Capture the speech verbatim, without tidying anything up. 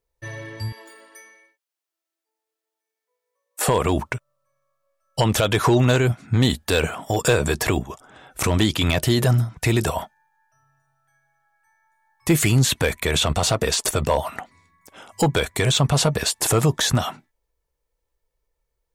Förord. Om traditioner, myter och övertro från vikingatiden till idag. Det finns böcker som passar bäst för barn och böcker som passar bäst för vuxna.